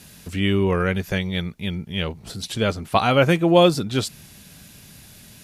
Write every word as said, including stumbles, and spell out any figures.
review or anything in, in you know since two thousand five, I think it was, and just